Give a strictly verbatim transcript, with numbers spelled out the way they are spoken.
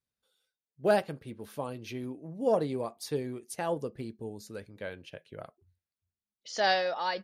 Where can people find you? What are you up to? Tell the people so they can go and check you out. So I